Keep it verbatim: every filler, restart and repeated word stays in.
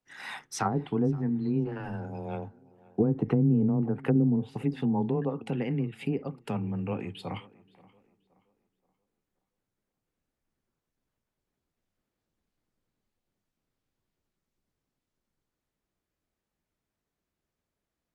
ساعات ولازم ليها وقت تاني نقعد نتكلم ونستفيض في الموضوع ده أكتر، لإن في أكتر من رأي بصراحة.